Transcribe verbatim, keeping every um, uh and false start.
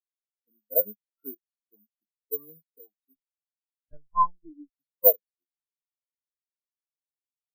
embedded truth from external sources, and harm the weakest parts.